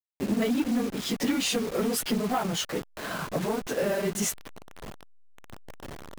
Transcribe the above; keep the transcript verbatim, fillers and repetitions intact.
наивным и хитрющим русским Иванушкой. Вот э,